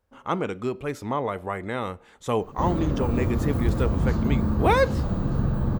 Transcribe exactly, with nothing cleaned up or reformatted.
I'm at a good place in my life right now, so I don't need your negativity and stuff affecting me. What?